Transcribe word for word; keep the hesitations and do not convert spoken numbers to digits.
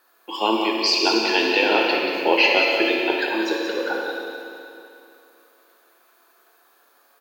Noch haben wir bislang keinen derartigen Vorschlag für den Agrarsektor erhalten.